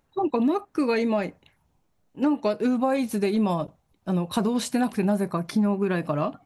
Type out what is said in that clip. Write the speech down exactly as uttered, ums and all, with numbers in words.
なんか Mac が今、なんか UberEats で今、あの、稼働してなくて、なぜか昨日ぐらいから。